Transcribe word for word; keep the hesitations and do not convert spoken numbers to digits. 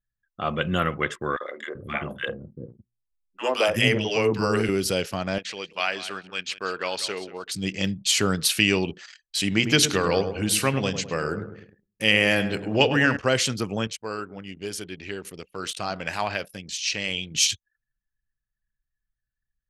uh, but none of which were a good vinyl fit. What about Abel Ober, who is a financial advisor in Lynchburg, also works in the insurance field. So you meet this girl who's from Lynchburg. And what were your impressions of Lynchburg when you visited here for the first time, and how have things changed?